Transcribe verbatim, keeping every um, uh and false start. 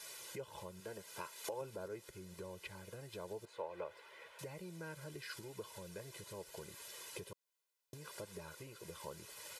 یا خواندن فعال برای پیدا کردن جواب سوالات. در این مرحله شروع به خواندن کتاب کنید. کتاب عمیق و دقیق بخوانید